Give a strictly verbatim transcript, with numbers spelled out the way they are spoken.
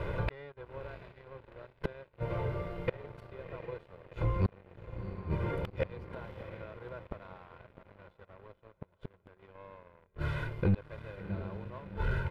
que devora enemigos durante el cierrahuesos. Esta llave de arriba es para el cierrahuesos, como siempre digo, depende de cada uno.